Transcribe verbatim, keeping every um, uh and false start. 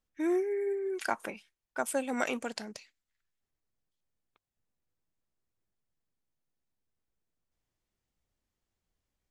Mm, café. Café es lo más importante.